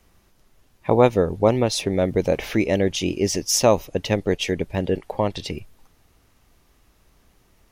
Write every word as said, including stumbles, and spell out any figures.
However, one must remember that free energy is itself a temperature-dependent quantity.